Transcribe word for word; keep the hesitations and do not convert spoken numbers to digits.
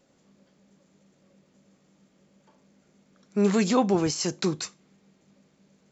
не выебывайся тут